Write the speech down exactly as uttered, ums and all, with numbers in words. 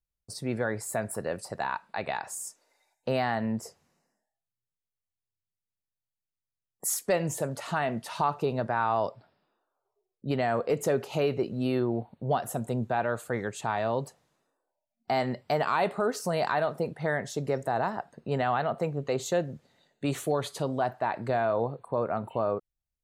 to be very sensitive to that, I guess, and spend some time talking about, you know, it's okay that you want something better for your child. And, and I personally, I don't think parents should give that up. You know, I don't think that they should be forced to let that go, quote unquote.